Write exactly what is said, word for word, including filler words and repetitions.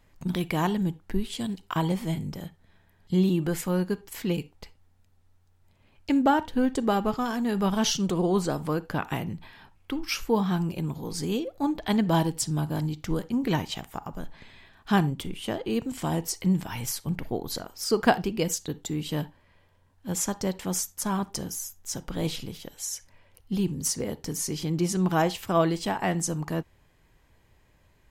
Regale mit Büchern alle Wände, liebevoll gepflegt. Im Bad hüllte Barbara eine überraschend rosa Wolke ein, Duschvorhang in Rosé und eine Badezimmergarnitur in gleicher Farbe, Handtücher ebenfalls in Weiß und Rosa, sogar die Gästetücher. Es hatte etwas Zartes, Zerbrechliches, Liebenswertes sich in diesem Reich fraulicher Einsamkeit.